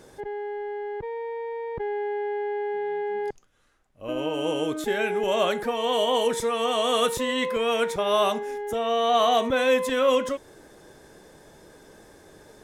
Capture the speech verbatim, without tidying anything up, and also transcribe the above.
哦，千万口舌齐歌唱，赞美救主。